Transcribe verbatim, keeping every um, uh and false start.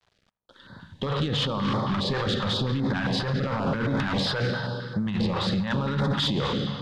Tot i això, la seva especialitat sempre va dedicar-se més al cinema de ficció.